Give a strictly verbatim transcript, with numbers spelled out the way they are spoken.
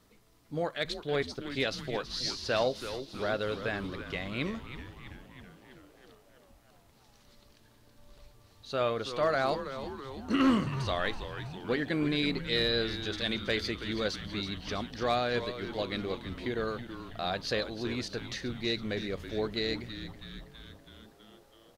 more exploits the P S four itself rather than the game. So to start out, sorry, what you're going to need is just any basic U S B jump drive that you plug into a computer. Uh, I'd say at least a two gig, maybe a four gig.